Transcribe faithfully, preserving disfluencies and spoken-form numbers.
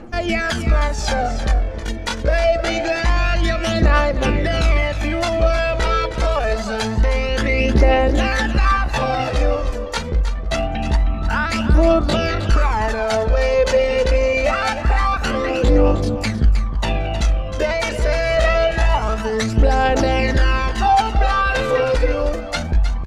I am special. Baby girl, you're my night and day. If you were my poison, baby, then I'd die for you. I put my pride away, baby, I cry for you. They say that love is blind and I